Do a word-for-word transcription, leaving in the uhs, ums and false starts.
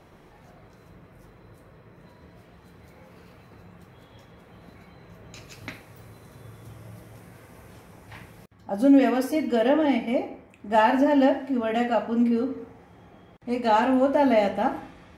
अजून व्यवस्थित गरम आहे हे. गार झालं की वड्या कापून घेऊ. हे गार होत आलंय आता.